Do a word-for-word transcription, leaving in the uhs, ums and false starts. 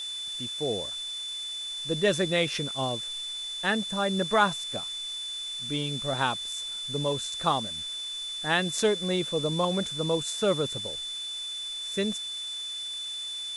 before. The designation of anti-Nebraska being perhaps the most common, and certainly for the moment the most serviceable, since